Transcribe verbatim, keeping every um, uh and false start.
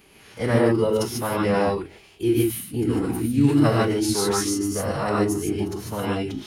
and I would love to find out if, you know, if you have any sources that I was able to find